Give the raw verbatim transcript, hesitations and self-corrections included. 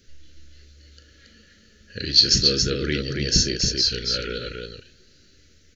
Вячеслав Добрынин не сыт, соль на рану.